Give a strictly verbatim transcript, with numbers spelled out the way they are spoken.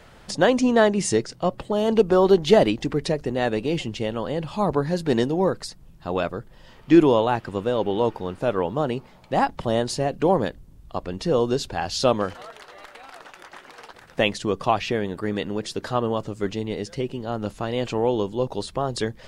Since nineteen ninety-six, a plan to build a jetty to protect the navigation channel and harbor has been in the works. However, due to a lack of available local and federal money, that plan sat dormant up until this past summer. Thanks to a cost-sharing agreement in which the Commonwealth of Virginia is taking on the financial role of local sponsor,